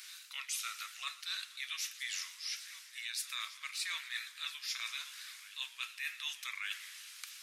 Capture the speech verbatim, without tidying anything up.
Consta de planta i dos pisos i està parcialment adossada al pendent del terreny.